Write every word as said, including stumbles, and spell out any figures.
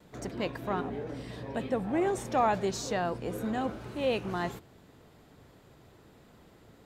to pick from. But the real star of this show is no pig, my